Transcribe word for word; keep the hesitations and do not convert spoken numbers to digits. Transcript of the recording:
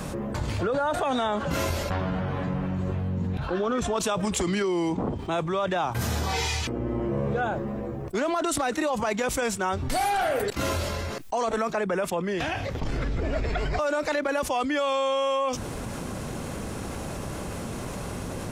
Look how far now. I wonder what happened to me, oh, my brother. Yeah. You remember those my three of my girlfriends now? Hey! All of them don't carry belly for me. Oh, don't carry belly for me, oh.